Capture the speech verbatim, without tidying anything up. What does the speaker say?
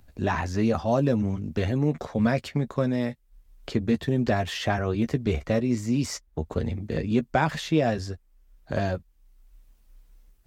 لحظه حالمون به همون کمک میکنه که بتونیم در شرایط بهتری زیست بکنیم. یه بخشی از